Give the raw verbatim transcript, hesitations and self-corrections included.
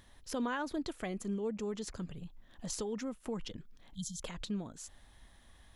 So Miles went to France in Lord George's company, a soldier of fortune, as his captain was.